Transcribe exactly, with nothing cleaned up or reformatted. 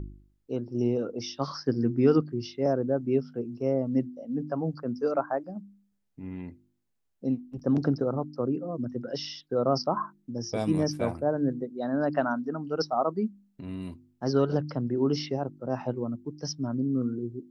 اللي الشخص اللي بيلقي الشعر ده بيفرق جامد، لان انت ممكن تقرا حاجه، امم انت ممكن تقراها بطريقه ما تبقاش تقراها صح، بس في فاهمك، ناس لو فاهم. فعلا اللي يعني انا كان عندنا مدرس عربي، امم عايز اقول لك كان بيقول الشعر بطريقه حلوه، انا كنت اسمع منه